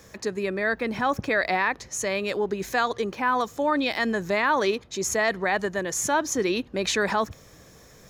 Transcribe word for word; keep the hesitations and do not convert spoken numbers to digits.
Of the American Health Care Act, saying it will be felt in California and the Valley. She said rather than a subsidy, make sure health